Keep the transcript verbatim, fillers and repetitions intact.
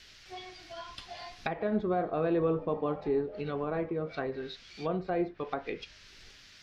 Patterns were available for purchase in a variety of sizes, one size per package.